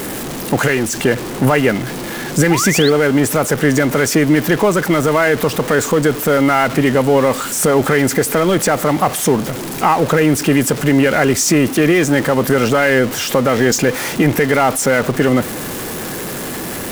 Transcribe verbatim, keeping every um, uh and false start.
украинские военные. Заместитель главы администрации президента России Дмитрий Козак называет то, что происходит на переговорах с украинской стороной, театром абсурда. А украинский вице-премьер Алексей Резников утверждает, что даже если интеграция оккупированных